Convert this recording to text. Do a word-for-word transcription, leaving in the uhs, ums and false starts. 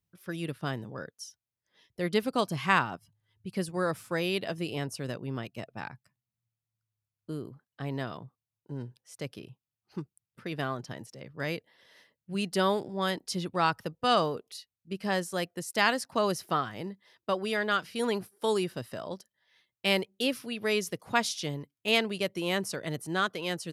for you to find the words. They're difficult to have because we're afraid of the answer that we might get back. Ooh, I know. Mm, sticky. Pre-Valentine's Day, right? We don't want to rock the boat because like the status quo is fine, but we are not feeling fully fulfilled. And if we raise the question and we get the answer and it's not the answer